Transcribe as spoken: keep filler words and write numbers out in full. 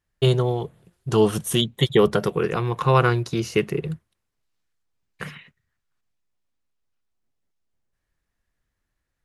家の動物一匹おったところであんま変わらん気してて。